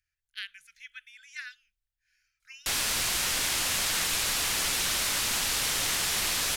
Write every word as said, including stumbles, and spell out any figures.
อ่านหนังสือพิมพ์วันนี้หรือยังรู้